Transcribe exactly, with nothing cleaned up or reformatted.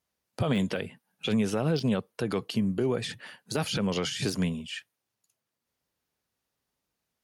Pamiętaj, że niezależnie od tego, kim byłeś, zawsze możesz się zmienić.